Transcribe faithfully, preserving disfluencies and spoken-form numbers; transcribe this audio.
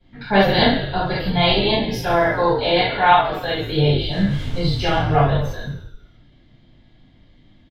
President of the Canadian Historical Aircraft Association is John Robinson.